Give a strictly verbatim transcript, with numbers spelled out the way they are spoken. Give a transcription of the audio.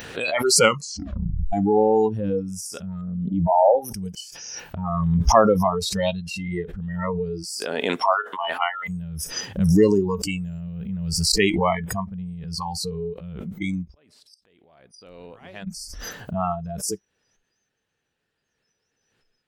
ever so. My role has um, evolved, which um, part of our strategy at Premera was uh, in part my hiring of, of really looking, uh, you know, as a statewide company is also uh, being placed statewide. So right. hence uh, that's